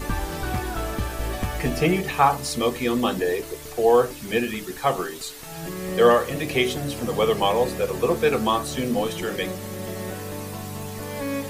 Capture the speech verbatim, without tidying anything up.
Continued hot and smoky on Monday with poor humidity recoveries. There are indications from the weather models that a little bit of monsoon moisture may